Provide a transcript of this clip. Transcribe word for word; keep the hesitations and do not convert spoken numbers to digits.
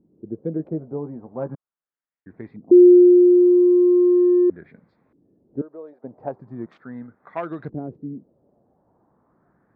The Defender capability is legendary if you're facing conditions. Durability has been tested to the extreme. Cargo capacity